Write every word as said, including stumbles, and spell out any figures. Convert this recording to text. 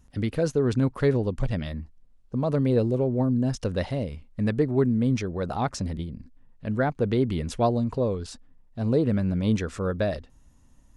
And because there was no cradle to put him in, the mother made a little warm nest of the hay in the big wooden manger where the oxen had eaten, and wrapped the baby in swaddling clothes, and laid him in the manger for a bed.